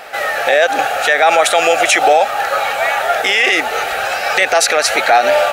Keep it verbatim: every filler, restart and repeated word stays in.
é, chegar a mostrar um bom futebol e tentar se classificar, né?